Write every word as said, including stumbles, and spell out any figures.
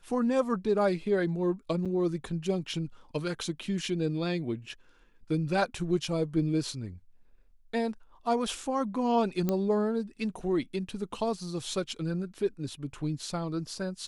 For never did I hear a more unworthy conjunction of execution and language than that to which I have been listening. And I was far gone in a learned inquiry into the causes of such an unfitness between sound and sense,